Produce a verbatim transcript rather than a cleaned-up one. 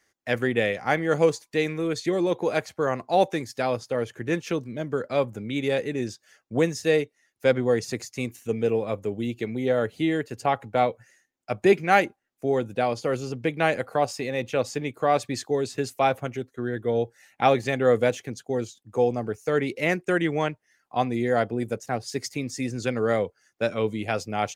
every day. I'm your host, Dane Lewis, your local expert on all things Dallas Stars, credentialed member of the media. It is Wednesday, February sixteenth, the middle of the week, and we are here to talk about a big night for the Dallas Stars. It was a big night across the N H L. Sidney Crosby scores his five hundredth career goal. Alexander Ovechkin scores goal number thirty and thirty-one on the year. I believe that's now sixteen seasons in a row that Ovi has notched